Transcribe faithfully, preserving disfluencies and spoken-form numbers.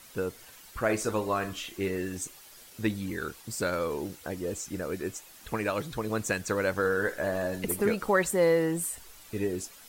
the price of a lunch is the year. So I guess, you know, it, it's twenty dollars and twenty-one cents or whatever. And it's three go- courses. It is.